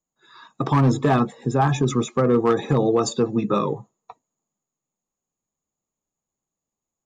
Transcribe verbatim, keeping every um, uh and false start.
Upon his death, his ashes were spread over a hill west of Wibo.